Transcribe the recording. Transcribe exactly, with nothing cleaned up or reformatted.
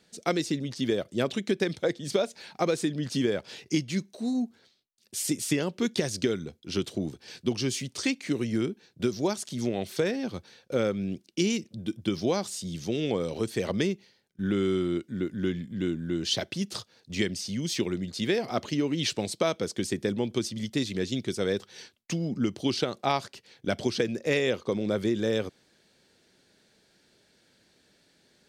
Ah mais c'est le multivers. Il y a un truc que t'aimes pas qui se passe. Ah bah c'est le multivers. Et du coup, c'est, c'est un peu casse-gueule, je trouve. Donc je suis très curieux de voir ce qu'ils vont en faire euh, et de, de voir s'ils vont euh, refermer Le, le, le, le, le chapitre du M C U sur le multivers. A priori, je pense pas, parce que c'est tellement de possibilités. J'imagine que ça va être tout le prochain arc, la prochaine ère, comme on avait l'ère